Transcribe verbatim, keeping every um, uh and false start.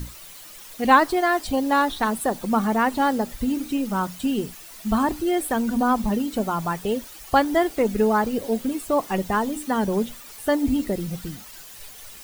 રાજ્યના છેલ્લા શાસક મહારાજા લખધીરજી વાઘજીએ ભારતીય સંઘમાં ભળી જવા માટે પંદર ફેબ્રુઆરી ઓગણીસો અડતાલીસના રોજ સંધિ કરી હતી.